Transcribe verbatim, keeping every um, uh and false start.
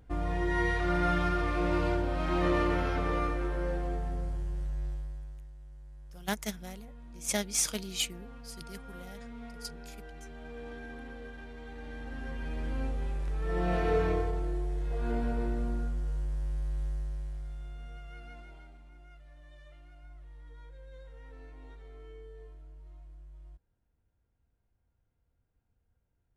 Dans l'intervalle, les services religieux se déroulèrent dans une crypte.